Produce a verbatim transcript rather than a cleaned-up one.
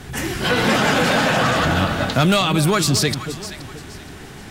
I'm not, I was watching Six...